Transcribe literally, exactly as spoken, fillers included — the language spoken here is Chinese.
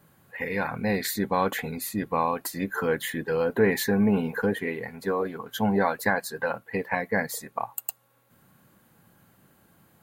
培养内细胞群细胞即可取得对生命科学研究有重要价值的胚胎干细胞。